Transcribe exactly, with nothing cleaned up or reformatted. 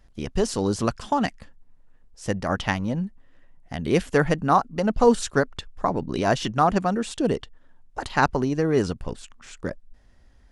"The epistle is laconic," said D'Artagnan, "and if there had not been a postscript, probably I should not have understood it. But happily there is a postscript."